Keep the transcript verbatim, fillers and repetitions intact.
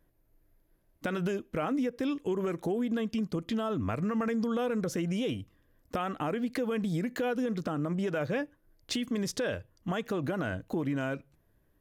தனது பிராந்தியத்தில் ஒருவர் கோவிட் நைன்டீன் தொற்றினால் மரணமடைந்துள்ளார் என்ற செய்தியை தான் அறிவிக்க வேண்டி இருக்காது என்று தான் நம்பியதாக சீஃப் மினிஸ்டர் மைக்கேல் கன கூறினார்.